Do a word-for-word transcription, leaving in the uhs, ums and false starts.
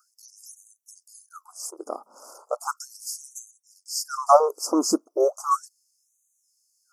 있습니다. 상당히 삼십오 킬로미터